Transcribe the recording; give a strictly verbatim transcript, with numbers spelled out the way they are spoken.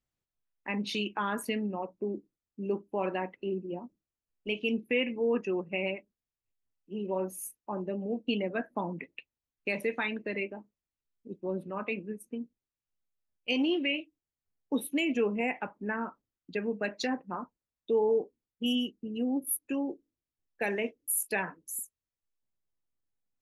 and she asked him not to look for that area. लेकिन फिर वो जो है he was on the move, he never found it. कैसे find करेगा? It was not existing. Anyway, उसने जो है अपना, जब वो बच्चा था तो he used to collect stamps.